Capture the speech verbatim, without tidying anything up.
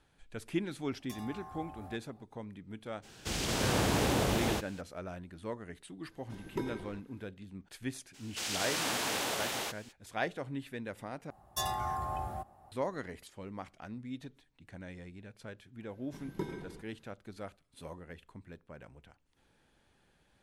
Das Kindeswohl steht im Mittelpunkt und deshalb bekommen die Mütter äh, dann das alleinige Sorgerecht zugesprochen. Die Kinder sollen unter diesem Twist nicht leiden. Es reicht auch nicht, wenn der Vater Sorgerechtsvollmacht anbietet. Die kann er ja jederzeit widerrufen. Das Gericht hat gesagt, Sorgerecht komplett bei der Mutter.